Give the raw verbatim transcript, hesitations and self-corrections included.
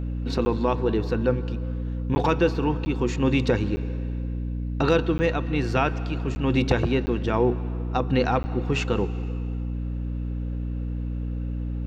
सल्लल्लाहु अलैहि वसल्लम की मुक़द्दस रूह की खुशनुदी चाहिए। अगर तुम्हें अपनी ज़ात की खुशनुदी चाहिए तो जाओ अपने आप को खुश करो।